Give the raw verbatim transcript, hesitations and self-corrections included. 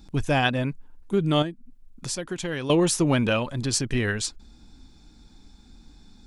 With that and good night, the secretary lowers the window and disappears.